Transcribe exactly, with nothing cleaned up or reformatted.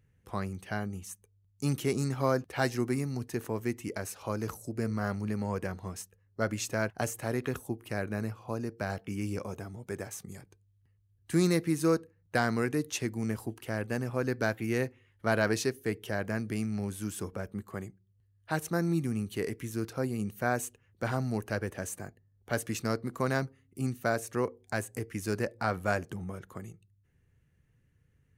پایین‌تر نیست. اینکه این حال تجربه متفاوتی از حال خوب معمول ما آدم هاست و بیشتر از طریق خوب کردن حال بقیه آدم ها به دست میاد. تو این اپیزود در مورد چگونه خوب کردن حال بقیه و روش فکر کردن به این موضوع صحبت میکنیم. حتما میدونین که اپیزودهای این فصل به هم مرتبط هستن. پس پیشنهاد میکنم این فصل رو از اپیزود اول دنبال کنین.